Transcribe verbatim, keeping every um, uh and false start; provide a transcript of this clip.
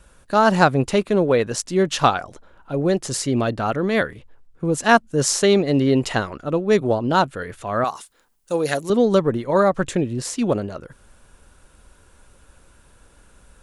God having taken away this dear child, I went to see my daughter Mary, who was at this same Indian town, at a wigwam not very far off, though we had little liberty or opportunity to see one another.